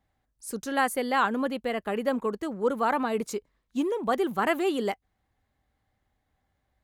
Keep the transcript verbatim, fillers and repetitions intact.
சுற்றுலா செல்ல அனுமதி பெற கடிதம் கொடுத்து ஒரு வாரம் ஆயிடுச்சு, இன்னும் பதில் வரவே இல்ல.